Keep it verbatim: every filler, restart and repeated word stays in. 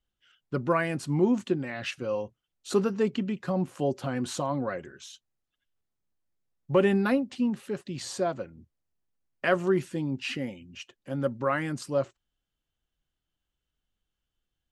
The Bryants moved to Nashville so that they could become full-time songwriters. But in nineteen fifty-seven, everything changed, and the Bryants left